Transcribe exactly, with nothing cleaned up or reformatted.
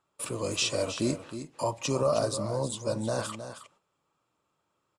آفریقای شرقی آبجو را از موز و نخل